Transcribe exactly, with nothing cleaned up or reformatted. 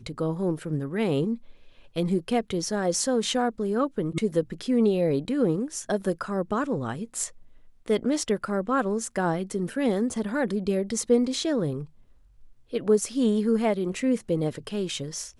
to go home from the rain, and who kept his eyes so sharply open to the pecuniary doings of the Carbottleites that Mister Carbottle's guides and friends had hardly dared to spend a shilling. It was he who had in truth been efficacious,